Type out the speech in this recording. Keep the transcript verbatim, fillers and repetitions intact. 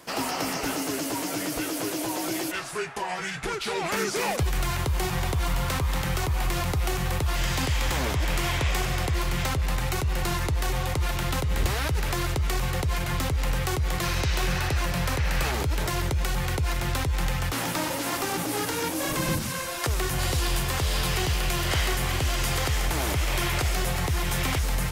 Everybody put your hands up.